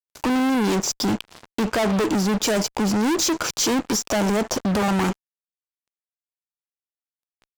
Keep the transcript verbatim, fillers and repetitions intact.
по-немецки и как бы изучать кузнечик, чей пистолет дома.